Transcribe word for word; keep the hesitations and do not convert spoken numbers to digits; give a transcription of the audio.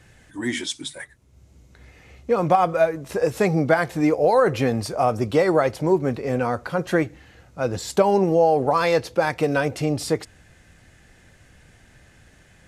egregious mistake. You know, and Bob, uh, th- thinking back to the origins of the gay rights movement in our country, uh, the Stonewall riots back in nineteen sixty.